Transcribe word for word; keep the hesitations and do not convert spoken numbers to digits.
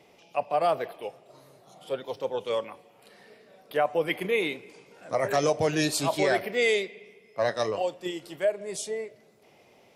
απαράδεκτο στον εικοστό πρώτο αιώνα. Και αποδεικνύει, Παρακαλώ πολύ, ησυχία. αποδεικνύει Παρακαλώ. ότι η κυβέρνηση